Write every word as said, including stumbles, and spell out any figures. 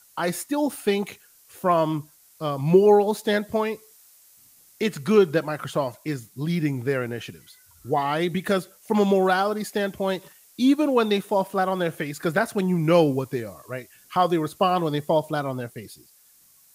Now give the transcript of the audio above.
I still think from a moral standpoint, it's good that Microsoft is leading their initiatives. Why? Because from a morality standpoint, even when they fall flat on their face, because that's when you know what they are, right? How they respond when they fall flat on their faces.